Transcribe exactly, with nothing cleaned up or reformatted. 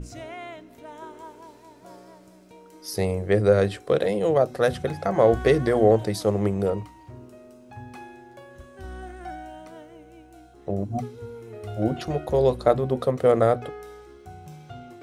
Sim, verdade. Porém, o Atlético ele tá mal. Perdeu ontem, se eu não me engano. O o último colocado do campeonato